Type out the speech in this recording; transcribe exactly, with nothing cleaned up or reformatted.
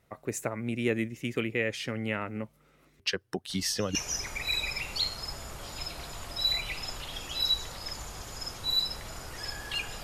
a questa miriade di titoli che esce ogni anno. C'è pochissima di...